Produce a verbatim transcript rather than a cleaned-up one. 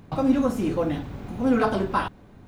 ก็มีลูกกันสี่คนเนี่ยก็ไม่รู้รักกันหรือเปล่า